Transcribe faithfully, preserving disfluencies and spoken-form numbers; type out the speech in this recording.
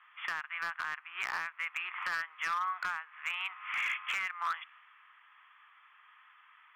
شرقی و غربی، اردبیل، زنجان، قزوین، کرمانشاه